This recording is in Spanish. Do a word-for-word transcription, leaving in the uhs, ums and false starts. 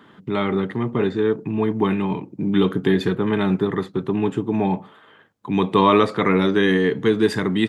La verdad que me parece muy bueno lo que te decía también antes, respeto mucho como, como todas las carreras de, pues de servicio